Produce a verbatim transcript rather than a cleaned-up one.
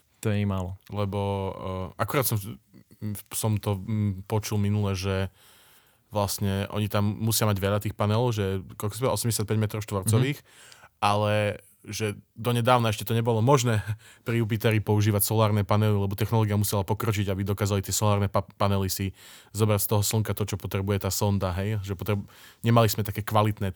To je málo. Lebo uh, akurát som, som to počul minule, že vlastne oni tam musia mať veľa tých panelov, že koľko si povedal, osemdesiatpäť metrov štvorcových, mm-hmm. ale že donedávna ešte to nebolo možné pri Jupiteri používať solárne panely, lebo technológia musela pokročiť, aby dokázali tie solárne pa- panely si zobrať z toho slnka to, čo potrebuje tá sonda, hej? Že potreb... nemali sme také kvalitné